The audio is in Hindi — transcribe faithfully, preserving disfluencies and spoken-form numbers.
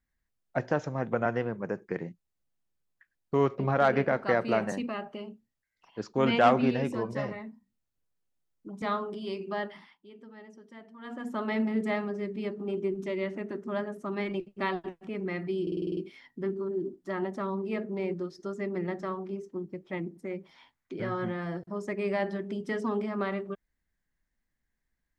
अच्छा समाज बनाने में मदद करें। तो तुम्हारा बिल्कुल, आगे ये का तो क्या काफी प्लान है? अच्छी बात है। स्कूल मैंने भी जाओगी यही नहीं सोचा घूमने? है, जाऊंगी एक बार। ये तो मैंने सोचा है, थोड़ा सा समय मिल जाए मुझे भी अपनी दिनचर्या से, तो थोड़ा सा समय निकाल के मैं भी बिल्कुल जाना चाहूंगी, अपने दोस्तों से मिलना चाहूंगी, स्कूल के फ्रेंड से। हम्म और हम्म। अ, हो सकेगा जो टीचर्स होंगे हमारे